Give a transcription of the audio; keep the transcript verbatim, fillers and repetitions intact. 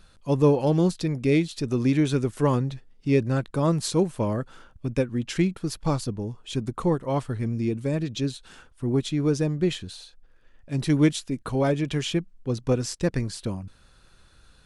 Although almost engaged to the leaders of the Fronde, he had not gone so far but that retreat was possible should the court offer him the advantages for which he was ambitious, and to which the coadjutorship was but a stepping-stone.